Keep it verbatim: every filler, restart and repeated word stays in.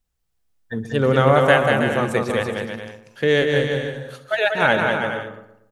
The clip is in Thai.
ที่รู้นะว่าแฟนผมมีฝรั่งเศสใช่ไหมคือก็จะถ่าย